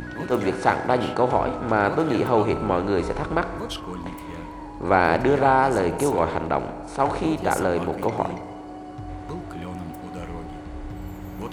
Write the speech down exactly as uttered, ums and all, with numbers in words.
tôi viết sẵn ra những câu hỏi mà tôi nghĩ hầu hết mọi người sẽ thắc mắc và đưa ra lời kêu gọi hành động sau khi trả lời một câu hỏi.